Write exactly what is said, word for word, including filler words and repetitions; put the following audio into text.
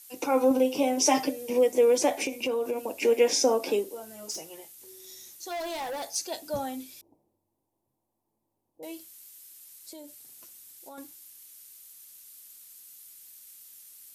probably came second with the reception children, which were just so cute when they were singing it. So yeah, let's get going. Three, two, one.